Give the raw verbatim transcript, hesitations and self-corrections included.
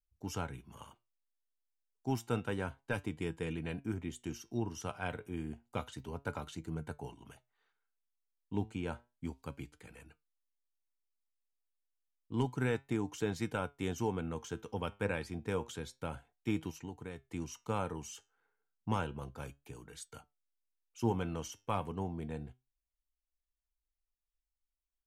Kusarimaa. Kustantaja Tähtitieteellinen yhdistys Ursa ry kaksituhattakaksikymmentäkolme. Lukija Jukka Pitkänen. Lucretiuksen sitaattien suomennokset ovat peräisin teoksesta Titus Lucretius Carus maailmankaikkeudesta. Suomennos Paavo Numminen.